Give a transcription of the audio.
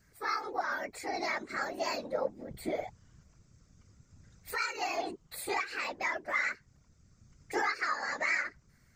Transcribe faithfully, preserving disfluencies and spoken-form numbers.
饭馆吃点螃蟹你就不去，饭里去海边抓，这好了吧？